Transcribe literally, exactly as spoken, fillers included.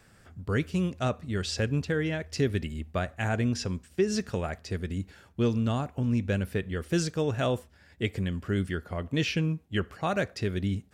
Breaking up your sedentary activity by adding some physical activity will not only benefit your physical health, it can improve your cognition, your productivity,